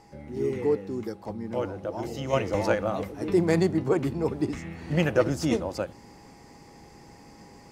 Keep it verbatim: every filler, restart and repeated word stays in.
You yes. go to the communal. Oh, the W C wow. one is outside. Yeah. I think many people didn't know this. You mean the W C is outside?